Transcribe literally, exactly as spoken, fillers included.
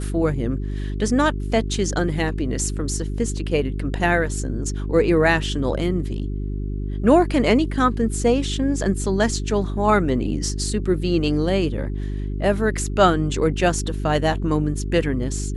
for him does not fetch his unhappiness from sophisticated comparisons or irrational envy, nor can any compensations and celestial harmonies supervening later ever expunge or justify that moment's bitterness